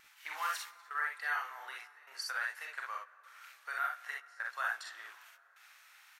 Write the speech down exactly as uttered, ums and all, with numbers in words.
He wants me to write down only things that I think about, but not things I plan to do.